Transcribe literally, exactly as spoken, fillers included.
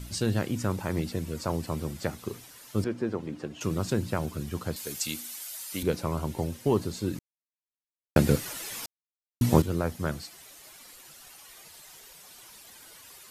剩下一张台美线的商务舱这种价格，那这这种里程数，那剩下我可能就开始累积第一个长荣航空，或者是的，或者 Life Miles。